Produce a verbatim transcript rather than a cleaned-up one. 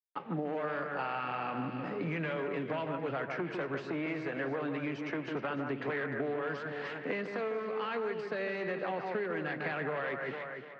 more, um, you know, involvement with our troops overseas, and they're willing to use troops with undeclared wars. And so I would say that all three are in that category.